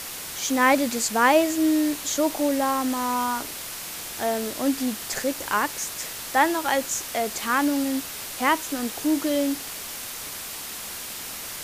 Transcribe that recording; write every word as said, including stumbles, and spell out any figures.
Schneide des Weisen, Schokolama ähm, und die Trickaxt. Dann noch als äh, Tarnungen Herzen und Kugeln.